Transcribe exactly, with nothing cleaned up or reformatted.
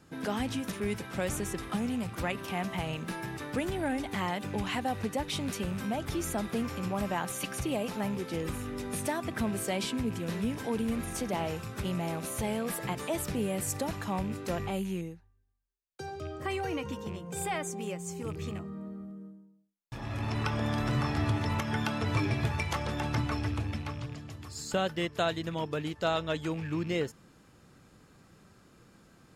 will guide you through the process of owning a great campaign. Bring your own ad or have our production team make you something in one of our sixty-eight languages. Start the conversation with your new audience today. Email sales at s b s dot com dot a u. Kayo'y nakikinig sa S B S Filipino. Sa detalye ng mga balita ngayong Lunes,